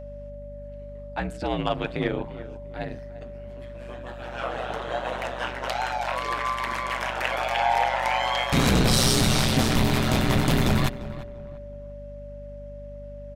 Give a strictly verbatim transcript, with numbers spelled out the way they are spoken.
I'm still in love with you. I...